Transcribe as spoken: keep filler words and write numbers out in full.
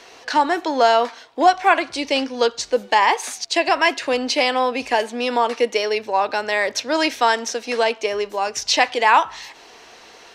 Comment below what product you think looked the best. Check out my twin channel because me and Monica daily vlog on there. It's really fun, so if you like daily vlogs, check it out.